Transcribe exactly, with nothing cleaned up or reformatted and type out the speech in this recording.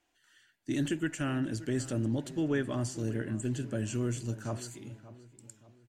The Integratron is based on the multiple-wave oscillator invented by Georges Lakhovsky.